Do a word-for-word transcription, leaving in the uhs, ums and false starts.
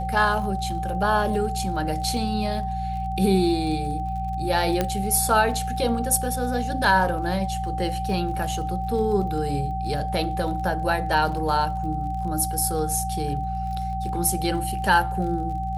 carro, tinha um trabalho, tinha uma gatinha. E, e aí eu tive sorte porque muitas pessoas ajudaram, né? Tipo, teve quem encaixotou tudo e, e até então tá guardado lá com, com as pessoas que, que conseguiram ficar com,